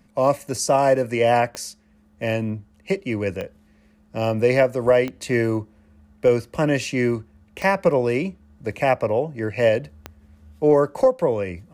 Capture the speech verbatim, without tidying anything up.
off the side of the axe and hit you with it. Um, they have the right to both punish you capitally, the capital, your head, or corporally,